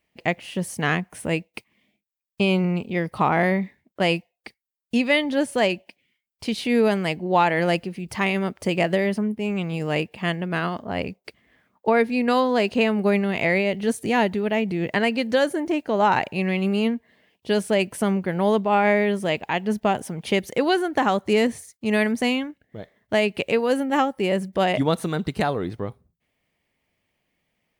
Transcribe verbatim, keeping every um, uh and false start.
extra snacks like in your car, like even just like tissue and like water, like if you tie them up together or something and you like hand them out, like, or if you know like, hey, I'm going to an area, just yeah do what I do. And like it doesn't take a lot, you know what I mean? Just like some granola bars, like I just bought some chips. It wasn't the healthiest, you know what I'm saying? Right. Like it wasn't the healthiest, but you want some empty calories, bro.